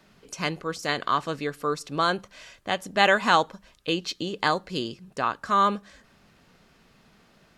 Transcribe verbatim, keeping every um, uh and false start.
ten percent off of your first month. That's BetterHelp, H E L P dot com.